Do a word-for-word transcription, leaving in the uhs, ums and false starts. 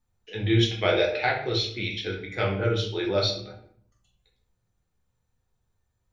induced by that tactless speech has become noticeably lessened.